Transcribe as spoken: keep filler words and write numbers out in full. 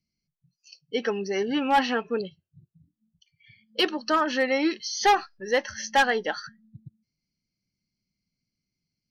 Et comme vous avez vu, moi j'ai un poney. Et pourtant, je l'ai eu sans être Star Rider.